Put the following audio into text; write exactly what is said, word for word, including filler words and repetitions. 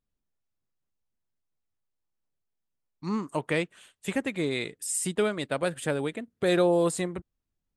Mm, ok. Fíjate que sí tuve mi etapa de escuchar The Weeknd, pero siempre